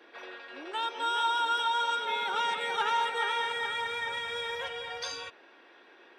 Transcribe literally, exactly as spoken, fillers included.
Namami Hari Hari